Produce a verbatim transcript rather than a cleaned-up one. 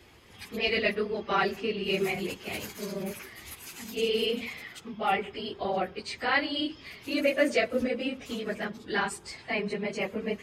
मेरे लड्डू गोपाल के लिए मैं लेके आई हूँ ये बाल्टी और पिचकारी। ये मेरे पास जयपुर में भी थी, मतलब लास्ट टाइम जब मैं जयपुर में